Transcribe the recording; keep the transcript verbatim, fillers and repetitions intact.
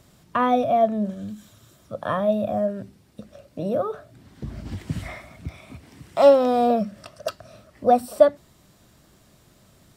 I am I am real. And what's up?